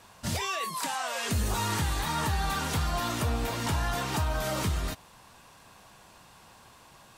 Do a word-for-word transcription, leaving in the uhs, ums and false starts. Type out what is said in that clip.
Good time.